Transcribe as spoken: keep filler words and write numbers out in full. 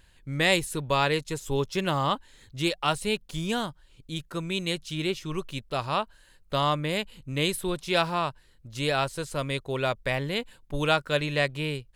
में इस बारे च सोचनां जे असें कि'यां इक म्हीने चिरें शुरू कीता हा तां में नेईं सोचेआ हा जे अस समें कोला पैह्‌लें पूरा करी लैगे।